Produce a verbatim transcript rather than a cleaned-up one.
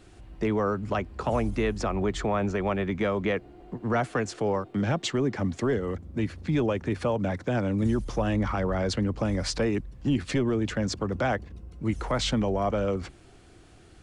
They were like calling dibs on which ones they wanted to go get reference for. Maps really come through. They feel like they felt back then. And when you're playing high rise, when you're playing Estate, you feel really transported back. We questioned a lot of